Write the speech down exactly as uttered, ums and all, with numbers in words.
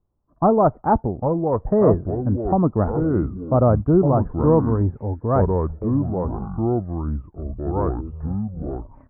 I like apples, I like pears, apple, and pomegranates, pears, but I do like strawberries or grapes. But I do like strawberries or grapes.